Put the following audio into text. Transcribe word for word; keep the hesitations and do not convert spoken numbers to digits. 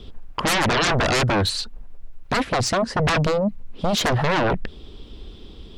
cried all the others. "If he sings it again, he shall have it."